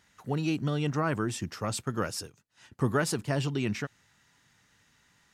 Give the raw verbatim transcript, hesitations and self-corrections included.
twenty-eight million drivers who trust Progressive. Progressive Casualty Insurance.